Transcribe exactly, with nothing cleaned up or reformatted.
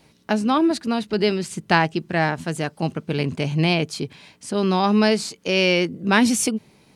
As normas que nós podemos citar aqui para fazer a compra pela internet são normas é, mais de segurança.